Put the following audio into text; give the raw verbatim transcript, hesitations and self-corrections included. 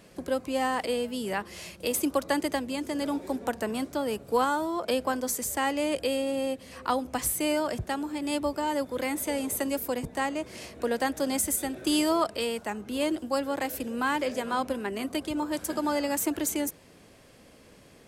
tu propia eh, vida. Es importante también tener un comportamiento adecuado eh, cuando se sale eh, a un paseo. Estamos en época de ocurrencia de incendios forestales, por lo tanto en ese sentido eh, también vuelvo a reafirmar el llamado permanente que hemos hecho como delegación presidencial.